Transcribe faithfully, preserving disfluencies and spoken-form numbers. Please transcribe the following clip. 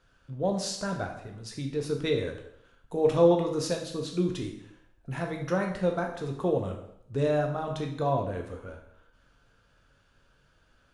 One stab at him as he disappeared, caught hold of the senseless Looty, and having dragged her back to the corner, there mounted guard over her.